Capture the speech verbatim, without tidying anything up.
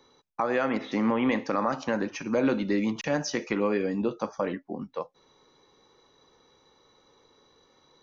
Aveva messo in movimento la macchina del cervello di De Vincenzi e che lo aveva indotto a fare il punto.